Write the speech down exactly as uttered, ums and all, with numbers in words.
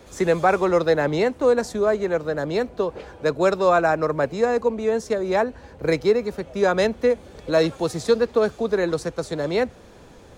Sin embargo, el ordenamiento de la ciudad y el ordenamiento de acuerdo a la normativa de convivencia vial requiere que efectivamente la disposición de estos scooters en los estacionamientos